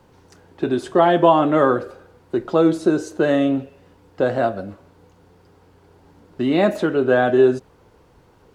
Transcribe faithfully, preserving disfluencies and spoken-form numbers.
to describe on earth the closest thing to heaven? The answer to that is